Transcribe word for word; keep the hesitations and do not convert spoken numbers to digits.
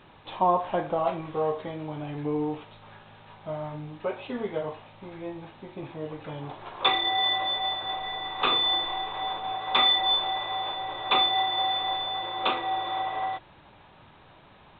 top had gotten broken when I moved. Um, but here we go. You can, you can hear it again.